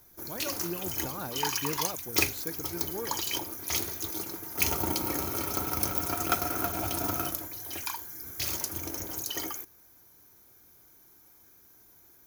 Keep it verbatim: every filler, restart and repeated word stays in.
Why don't we all die or give up when we're sick of this world?